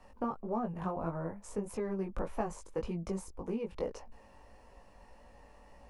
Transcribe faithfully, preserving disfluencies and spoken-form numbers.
Not one, however, sincerely professed that he disbelieved it.